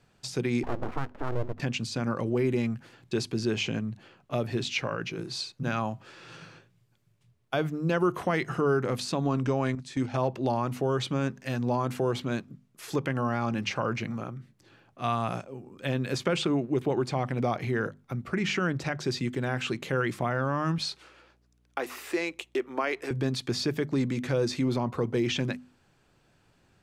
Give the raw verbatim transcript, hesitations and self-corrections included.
custody of the Frank Farwell Detention Center awaiting disposition of his charges. Now, I've never quite heard of someone going to help law enforcement and law enforcement flipping around and charging them. Uh, and especially with what we're talking about here, I'm pretty sure in Texas you can actually carry firearms. I think it might have been specifically because he was on probation.